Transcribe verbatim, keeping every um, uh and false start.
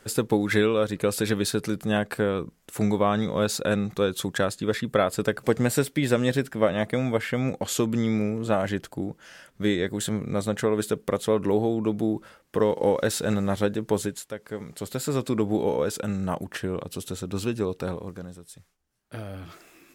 jste použil a říkal jste, že vysvětlit nějak fungování O S N, to je součástí vaší práce, tak pojďme se spíš zaměřit k nějakému vašemu osobnímu zážitku. Vy, jak už jsem naznačoval, vy jste pracoval dlouhou dobu pro O S N na řadě pozic, tak co jste se za tu dobu o O S N naučil a co jste se dozvěděl o téhle organizaci? Uh...